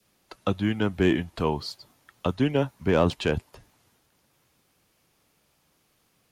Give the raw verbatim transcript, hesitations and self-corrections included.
Adüna be ün toast, adüna be alchet.